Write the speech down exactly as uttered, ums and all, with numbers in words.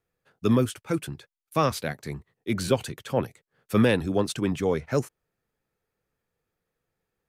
The most potent, fast-acting, exotic tonic for men who wants to enjoy health.